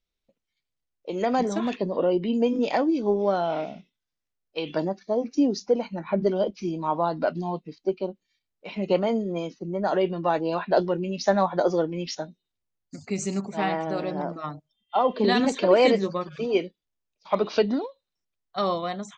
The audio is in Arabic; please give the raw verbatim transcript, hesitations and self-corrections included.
انما اللي هم صح. كانوا قريبين مني قوي هو بنات خالتي، وستيل احنا لحد دلوقتي مع بعض بقى بنقعد نفتكر. احنا كمان سننا قريب من بعض، يعني واحده اكبر مني بسنه وواحده اصغر مني بسنه. اوكي، سنكم ف فعلا كده قريب من بعض. اه وكان لا، انا لينا صحابي كوارث فضلوا برضو. كتير. صحابك فضلوا؟ اه، انا